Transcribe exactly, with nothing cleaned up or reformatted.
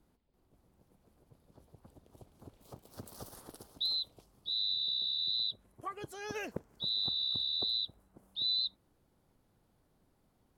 花个子！